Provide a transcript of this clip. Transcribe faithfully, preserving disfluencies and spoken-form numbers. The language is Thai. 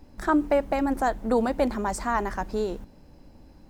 คำเป๊ะๆมันจะดูไม่เป็นธรรมชาตินะคะพี่